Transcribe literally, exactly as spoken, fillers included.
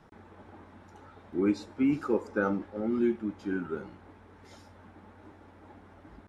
We speak of them only to children.